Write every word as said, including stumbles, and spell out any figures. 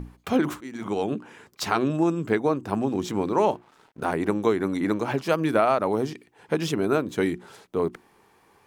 팔구일공 장문 백 원 단문 오십 원으로 나 이런 거 이런 거 이런 거 할 줄 압니다라고 해주, 해주시면은 저희 또